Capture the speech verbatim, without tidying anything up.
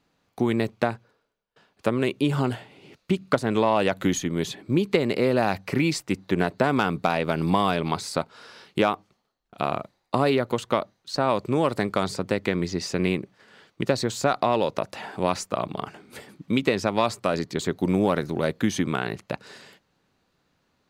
kuin että tämmöinen ihan pikkasen laaja kysymys, miten elää kristittynä tämän päivän maailmassa. Ja ää, Aija, koska sä oot nuorten kanssa tekemisissä, niin mitäs jos sä aloitat vastaamaan? Miten sä vastaisit, jos joku nuori tulee kysymään, että